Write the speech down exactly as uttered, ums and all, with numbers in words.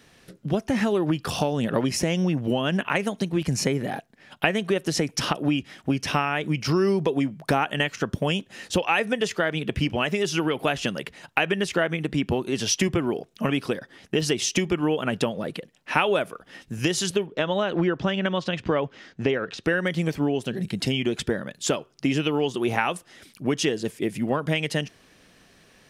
What the hell are we calling it? Are we saying we won? I don't think we can say that. I think we have to say t- we we tie we drew, but we got an extra point. So I've been describing it to people, and I think this is a real question. Like I've been describing it to people. It's a stupid rule. I want to be clear. This is a stupid rule, and I don't like it. However, this is the M L S. We are playing in M L S Next Pro. They are experimenting with rules. They're going to continue to experiment. So these are the rules that we have, which is if if you weren't paying attention.